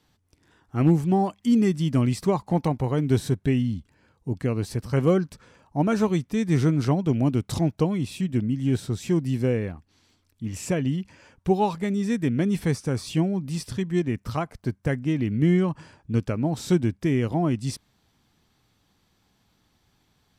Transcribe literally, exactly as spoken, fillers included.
Un mouvement inédit dans l'histoire contemporaine de ce pays. Au cœur de cette révolte, en majorité des jeunes gens de moins de trente ans issus de milieux sociaux divers. Ils s'allient pour organiser des manifestations, distribuer des tracts, taguer les murs, notamment ceux de Téhéran et disperser